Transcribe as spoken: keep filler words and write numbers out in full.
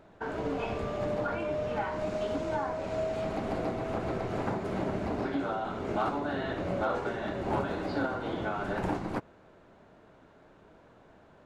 次は馬込、馬込、お出口は右側です。